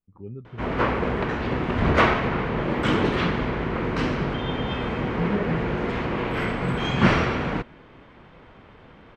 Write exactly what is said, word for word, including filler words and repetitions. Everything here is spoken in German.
gegründete